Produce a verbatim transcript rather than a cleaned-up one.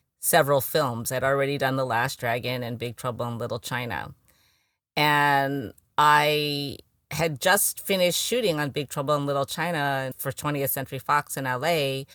several films. I'd already done The Last Dragon and Big Trouble in Little China. And I had just finished shooting on Big Trouble in Little China for twentieth Century Fox in L A